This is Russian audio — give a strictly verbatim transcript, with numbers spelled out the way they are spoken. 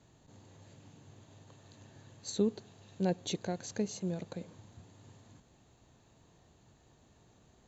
суд над чикагской семеркой